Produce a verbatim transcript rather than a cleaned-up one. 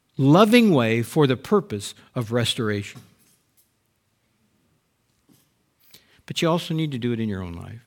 loving way for the purpose of restoration. But you also need to do it in your own life.